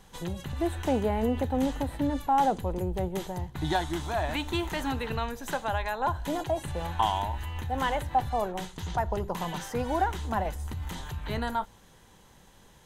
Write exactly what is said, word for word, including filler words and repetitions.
Δεν σου πηγαίνει και το μήκος είναι πάρα πολύ για γιουβέ. Για γιουβέ. Βίκυ, πες μου τη γνώμη σου, σε παρακαλώ. Είναι απέσιο. Oh. Δεν μ' αρέσει καθόλου. Πάει πολύ το χρώμα σίγουρα, μ' αρέσει. Είναι ένα